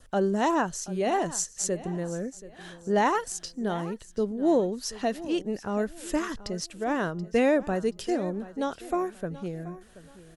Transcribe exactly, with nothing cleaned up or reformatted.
Alas, yes, said the miller. Last night the wolves have eaten our fattest ram there by the kiln not far from here.